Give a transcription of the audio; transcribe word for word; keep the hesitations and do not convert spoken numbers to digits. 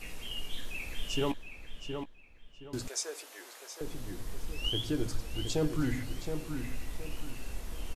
Silence. Silence. Silence. De se casser la figure. De se casser la figure. Trépied ne, ne tient plus. Ne tient plus.